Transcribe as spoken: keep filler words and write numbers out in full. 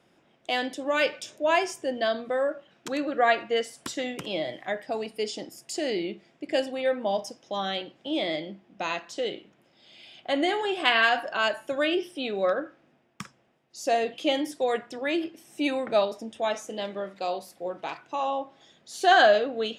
And to write twice the number, we would write this two n, our coefficient's two, because we are multiplying n by two. And then we have uh, three fewer. So Ken scored three fewer goals than twice the number of goals scored by Paul. So we